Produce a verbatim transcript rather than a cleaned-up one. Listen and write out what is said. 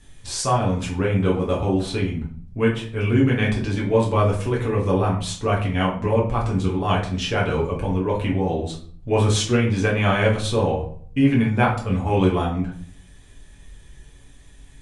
Silence reigned over the whole scene, which, illuminated as it was by the flicker of the lamps striking out broad patterns of light and shadow upon the rocky walls, was as strange as any I ever saw, even in that unholy land.